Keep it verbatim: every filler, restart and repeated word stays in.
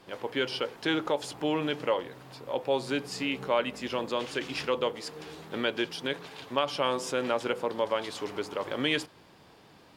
Po pierwsze, tylko wspólny projekt opozycji, koalicji rządzącej i środowisk medycznych ma szansę na zreformowanie służby zdrowia. My jest